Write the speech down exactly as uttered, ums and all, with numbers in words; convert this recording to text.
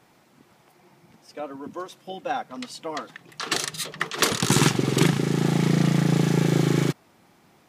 It's got a reverse pullback on the start.